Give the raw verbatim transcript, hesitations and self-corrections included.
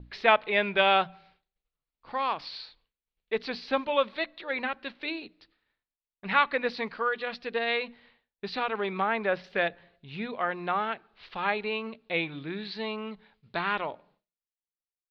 except in the cross. It's a symbol of victory, not defeat. And how can this encourage us today? This ought to remind us that you are not fighting a losing battle.